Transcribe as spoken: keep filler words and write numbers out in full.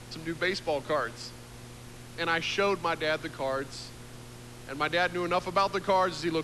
some new baseball cards. And I showed my dad the cards. And my dad knew enough about the cards. He looked